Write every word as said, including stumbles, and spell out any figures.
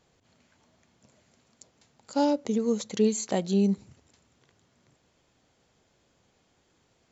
ка плюс тридцать один